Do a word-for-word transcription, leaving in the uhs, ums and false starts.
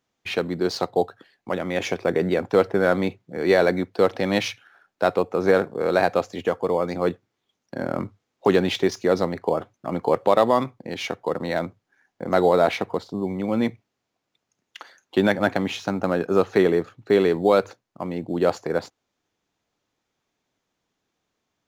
kisebb időszakok, vagy ami esetleg egy ilyen történelmi jellegű történés. Tehát ott azért lehet azt is gyakorolni, hogy uh, hogyan is néz ki az, amikor, amikor para van, és akkor milyen megoldásokhoz tudunk nyúlni. Úgyhogy ne, nekem is szerintem ez a fél év, fél év volt, amíg úgy azt éreztem,